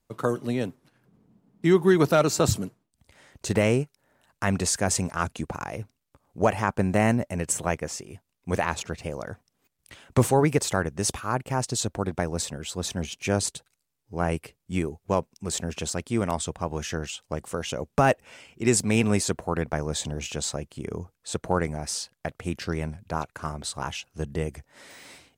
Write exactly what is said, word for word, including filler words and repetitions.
are currently in. Do you agree with that assessment? Today, I'm discussing Occupy, what happened then and its legacy, with Astra Taylor. Before we get started, this podcast is supported by listeners, listeners just like you. Well, listeners just like you and also publishers like Verso. But it is mainly supported by listeners just like you, supporting us at patreon.com slash the dig.